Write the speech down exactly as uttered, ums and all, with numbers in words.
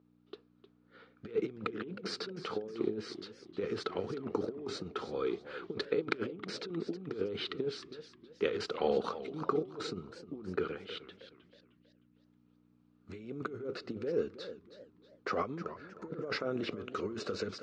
Wer im Geringsten treu ist, der ist auch im Großen treu. Und wer im Geringsten ungerecht ist, der ist auch im Großen ungerecht. Wem gehört die Welt? Trump würde wahrscheinlich mit größter Selbstverständlichkeit